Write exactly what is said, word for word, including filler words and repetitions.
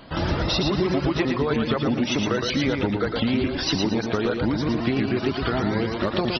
Сегодня мы будем говорить о будущем России, о том, какие сегодня стоят вызовы перед этой страной, о том,